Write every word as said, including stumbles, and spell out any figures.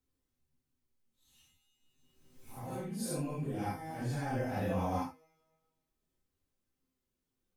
Akwai dutsen Mambila a jihar Adamawa.